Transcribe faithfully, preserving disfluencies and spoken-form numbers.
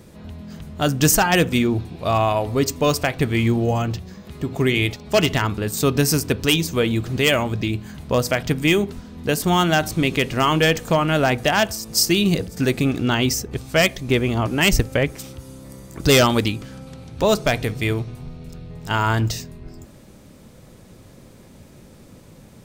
Uh, decide a view, uh, which perspective you want to create for the template. So this is the place where you can play around with the perspective view. This one, let's make it rounded corner like that. See, it's looking nice effect, giving out nice effect. Play around with the perspective view and